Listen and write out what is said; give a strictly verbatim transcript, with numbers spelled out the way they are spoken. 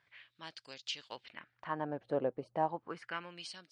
მათ გვერდში ყოფნა. თანამებრძოლების დაღუპვის გამო მისამ